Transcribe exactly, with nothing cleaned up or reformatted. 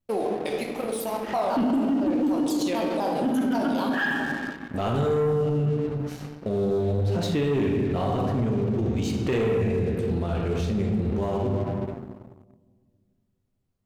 또 에피쿠로스 학파를 더 지지한다는 생각이야? 나는 어 사실 나 같은 경우도 이십 대에 정말 열심히 공부하고